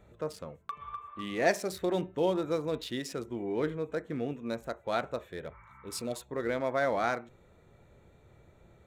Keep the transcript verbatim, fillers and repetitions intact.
computação. E essas foram todas as notícias do Hoje no Tecmundo nesta quarta-feira. Esse nosso programa vai ao ar